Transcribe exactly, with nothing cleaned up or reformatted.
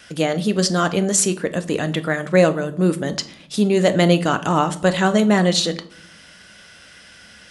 Again, he was not in the secret of the Underground Railroad movement. He knew that many got off, but how they managed it